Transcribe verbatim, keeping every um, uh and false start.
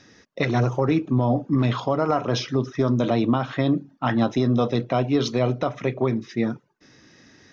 El algoritmo mejora la resolución de la imagen añadiendo detalles de alta frecuencia.